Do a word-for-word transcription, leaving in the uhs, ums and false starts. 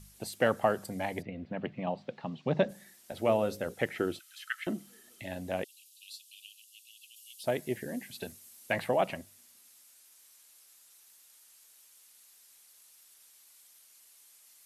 the spare parts and magazines and everything else that comes with it, as well as their pictures and description. And uh, you can use the site if you're interested. Thanks for watching.